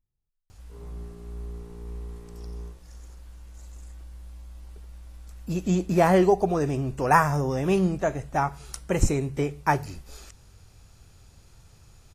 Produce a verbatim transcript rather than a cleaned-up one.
Y, y, y algo como de mentolado, de menta que está presente allí.